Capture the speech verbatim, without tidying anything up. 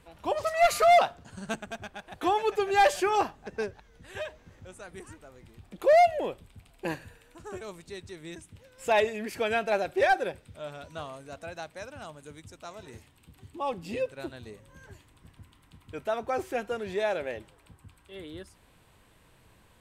Como tu me achou? Como tu me achou? Eu sabia que você tava aqui. Como? Eu tinha te visto. Saí me escondendo atrás da pedra? Uhum. Não, atrás da pedra não, mas eu vi que você tava ali. Maldito! Entrando ali. Eu tava quase acertando o Gera, velho. Que isso?